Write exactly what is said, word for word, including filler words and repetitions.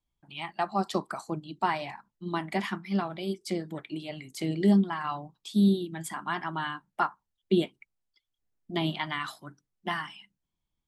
เนี้ยแล้วพอจบกับคนนี้ไปอ่ะมันก็ทำให้เราได้เจอบทเรียนหรือเจอเรื่องราวที่มันสามารถเอามาปรับเปลี่ยนในอนาคตได้อะ